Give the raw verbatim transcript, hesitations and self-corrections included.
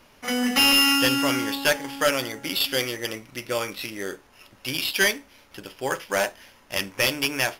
Then from your second fret on your B string, you're going to be going to your D string, to the fourth fret, and bending that